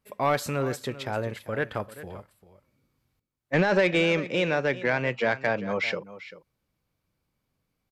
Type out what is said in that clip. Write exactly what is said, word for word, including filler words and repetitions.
Arsenal is to challenge for the top four. Another game, another Granit Xhaka no-show.